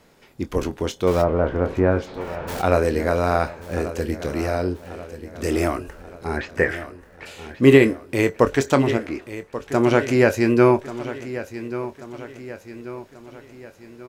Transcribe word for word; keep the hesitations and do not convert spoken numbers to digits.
Y por supuesto dar las gracias a la delegada eh, territorial de León, a Esther. Miren, eh, ¿por qué estamos aquí? Estamos aquí haciendo... Estamos aquí haciendo... Estamos aquí haciendo... Estamos aquí haciendo...